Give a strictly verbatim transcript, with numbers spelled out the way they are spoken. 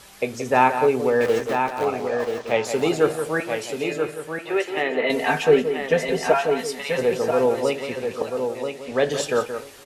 exactly where it is. Exactly where it is. Okay, so these are free. Okay, so these are free to attend, and actually, just beside this picture, there's a little link. There's a little link. Register.